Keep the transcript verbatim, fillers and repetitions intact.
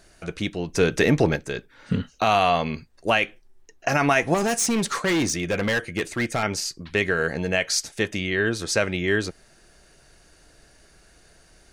the people to, to implement it. Hmm. Um, like, and I'm like, well, that seems crazy that America get three times bigger in the next fifty years or seventy years.